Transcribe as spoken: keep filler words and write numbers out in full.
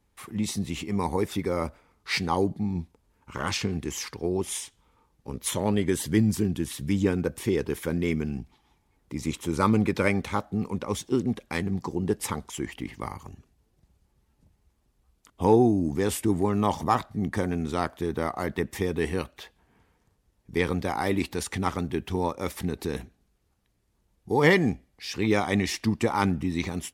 ließen sich immer häufiger Schnauben, Rascheln des Strohs und zorniges Winseln des wiehernder Pferde vernehmen, die sich zusammengedrängt hatten und aus irgendeinem Grunde zanksüchtig waren. »Ho, wirst du wohl noch warten können«, sagte der alte Pferdehirt, während er eilig das knarrende Tor öffnete. »Wohin?« schrie er eine Stute an, die sich ans